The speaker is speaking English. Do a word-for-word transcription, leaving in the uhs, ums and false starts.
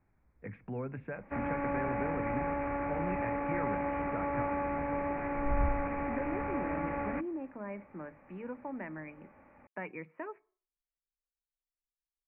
Explore the sets and check availability only at gear wrench dot com. The living room is where you make life's most beautiful memories, but you're so